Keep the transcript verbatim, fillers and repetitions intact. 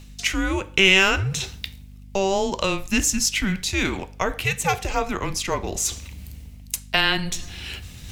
true, and all of this is true too. Our kids have to have their own struggles. And